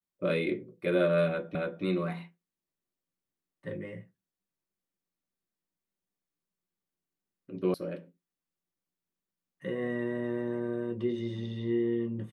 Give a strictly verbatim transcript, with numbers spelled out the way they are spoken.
طيب كده اتنين واحد. تمام. دور سؤال. آآ